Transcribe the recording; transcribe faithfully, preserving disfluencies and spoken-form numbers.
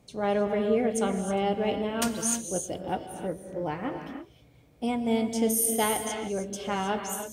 It's right over here. It's on red right now. Just flip it up for black. And then to set your tabs